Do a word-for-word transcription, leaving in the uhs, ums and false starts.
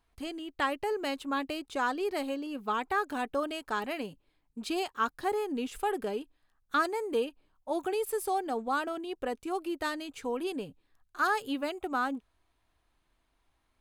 તેની title match માટે ચાલી રહેલી વાટાઘાટોને કારણે, જે આખરે નિષ્ફળ ગઈ, આનંદે ઓગણીસસો નવ્વાણુંની પ્રતિયોગિતાને છોડીને આ ઇવેન્ટમાં